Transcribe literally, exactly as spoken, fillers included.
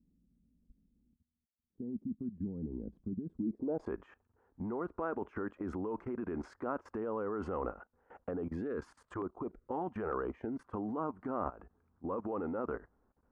Thank you for joining us for this week's message. North Bible Church is located in Scottsdale, Arizona, and exists to equip all generations to love God, love one another,